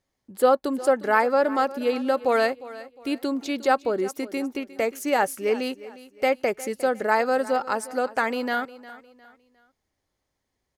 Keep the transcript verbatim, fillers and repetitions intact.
जो तुमचो ड्रायवर मात येयल्लो पळय, ती तुमची ज्या परिस्थितीन ती टॅक्सी आसलेली ते टॅक्सीचो ड्रायवर जो आसलो ताणी ना